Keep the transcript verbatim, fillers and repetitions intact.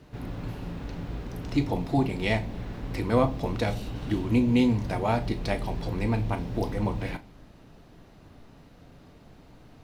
ที่ผมพูดอย่างเงี้ยถึงแม้ว่าผมจะอยู่นิ่งๆแต่ว่าจิตใจของผมนี่มันปั่นป่วนไปหมดเลยครับ